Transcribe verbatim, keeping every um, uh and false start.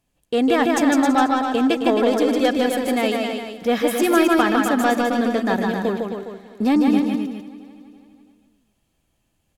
എന്റെ അച്ഛനമ്മമാർ എന്റെ കോളേജ് വിദ്യാഭ്യാസത്തിനായി രഹസ്യമായി പണം സമ്പാദിക്കുന്നുണ്ടെന്ന് അറിഞ്ഞപ്പോൾ ഞാൻ